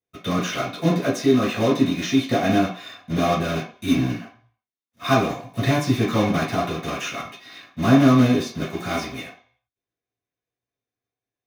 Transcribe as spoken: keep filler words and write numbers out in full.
Deutschland und erzählen euch heute die Geschichte einer Mörderin. Hallo und herzlich willkommen bei Tatort Deutschland. Mein Name ist Mirko Kasimir.